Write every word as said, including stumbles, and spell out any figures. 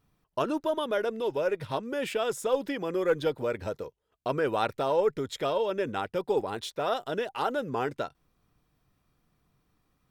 અનુપમા મેડમનો વર્ગ હંમેશાં સૌથી મનોરંજક વર્ગ હતો. અમે વાર્તાઓ, ટુચકાઓ અને નાટકો વાંચતા અને આનંદ માણતા.